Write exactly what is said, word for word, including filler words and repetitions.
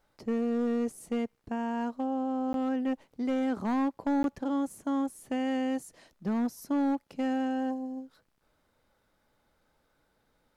De ces paroles, les rencontrant sans cesse dans son cœur.